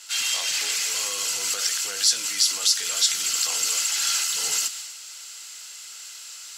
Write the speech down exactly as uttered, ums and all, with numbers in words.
आपको homeopathic medicine बीस मर्ज के इलाज के लिए बताऊँगा। तो